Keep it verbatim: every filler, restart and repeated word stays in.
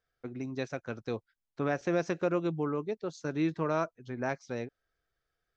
जैसा करते हो, तो वैसे वैसे करोगे बोलोगे तो शरीर थोड़ा रिलैक्स रहेगा।